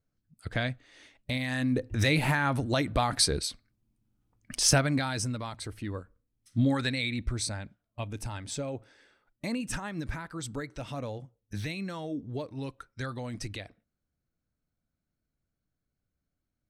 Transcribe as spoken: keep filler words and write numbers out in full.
Okay. And they have light boxes, seven guys in the box or fewer, more than eighty percent of the time. So anytime the Packers break the huddle, they know what look they're going to get.